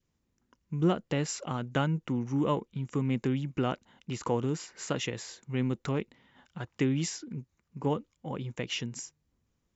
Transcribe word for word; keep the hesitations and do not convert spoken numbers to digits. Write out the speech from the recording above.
Blood tests are done to rule out inflammatory blood disorders such as rheumatoid arthritis gout or infections